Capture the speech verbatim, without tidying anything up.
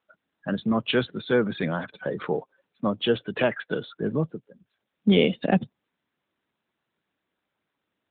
And it's not just the servicing I have to pay for. It's not just the tax disc. There's lots of things. Yes, absolutely.